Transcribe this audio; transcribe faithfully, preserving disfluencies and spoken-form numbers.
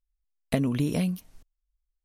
Annullering.